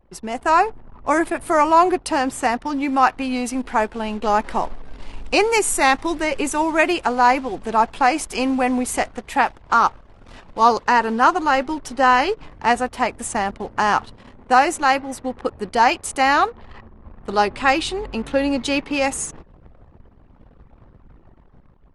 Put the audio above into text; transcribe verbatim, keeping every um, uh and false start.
use metho, or if it for a longer term sample you might be using propylene glycol. In this sample there is already a label that I placed in when we set the trap up. I'll add another label today as I take the sample out. Those labels will put the dates down, the location, including a G P S